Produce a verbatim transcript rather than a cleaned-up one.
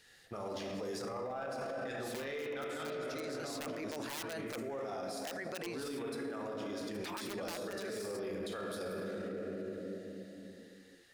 Technology plays in our lives, and the way not, not just Jesus, some people haven't. For us, everybody's really what technology is doing to us, particularly in terms of